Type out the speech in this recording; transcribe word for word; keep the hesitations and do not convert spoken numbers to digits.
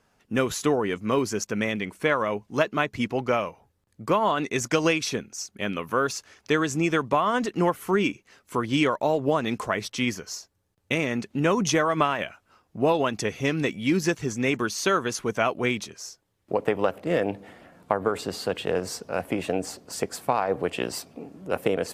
No story of Moses demanding Pharaoh, "Let my people go." Gone is Galatians, and the verse, "There is neither bond nor free, for ye are all one in Christ Jesus." And no Jeremiah, "Woe unto him that useth his neighbor's service without wages." What they've left in are verses such as Ephesians six five, which is the famous